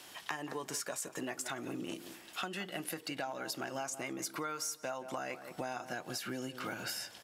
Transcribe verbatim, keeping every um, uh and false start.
and we'll discuss it the next time we meet. one hundred fifty dollars. My last name is Gross, spelled like, wow, that was really gross.